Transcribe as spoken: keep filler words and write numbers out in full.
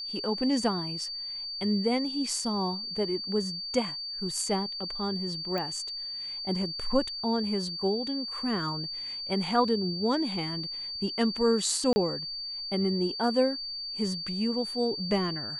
He opened his eyes, and then he saw that it was Death who sat upon his breast, and had put on his golden crown, and held in one hand the emperor's sword, and in the other his beautiful banner.